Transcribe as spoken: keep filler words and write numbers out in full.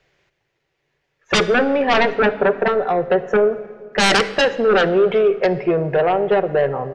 Sed nun mi havas la propran altecon, kaj restas nur eniĝi en tiun belan ĝardenon.